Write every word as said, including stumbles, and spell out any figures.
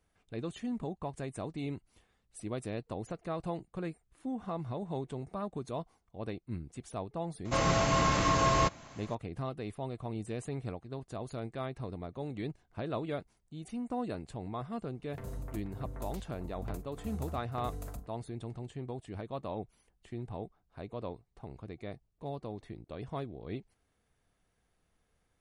嚟到川普國際酒店，示威者堵塞交通，佢哋呼喊口號，仲包括咗我哋唔接受當選。美國其他地方嘅抗議者星期六亦都走上街頭同埋公園。喺紐約，二千多人從曼哈頓嘅聯合廣場遊行到川普大廈，當選總統川普住喺嗰度，川普喺嗰度同佢哋嘅過渡團隊開會。